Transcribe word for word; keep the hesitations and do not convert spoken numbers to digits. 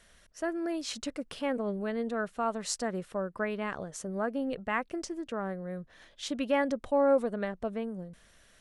Suddenly, she took a candle and went into her father's study for a great atlas, and lugging it back into the drawing room, she began to pore over the map of England.